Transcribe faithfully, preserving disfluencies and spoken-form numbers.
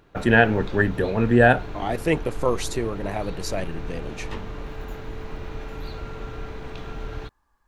at and where, where you don't want to be at? I think the first two are going to have a decided advantage.